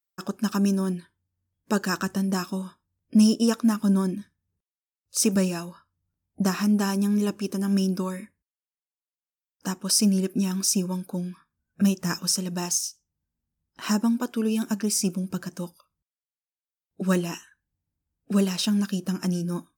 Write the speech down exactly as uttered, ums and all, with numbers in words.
Takot na kami nun. Pagkakatanda ko, naiiyak na ako nun. Si Bayaw, dahan-dahan niyang nilapitan ng main door. Tapos sinilip niya ang siwang kung may tao sa labas. Habang patuloy ang agresibong pagkatok. Wala. Wala siyang nakitang anino.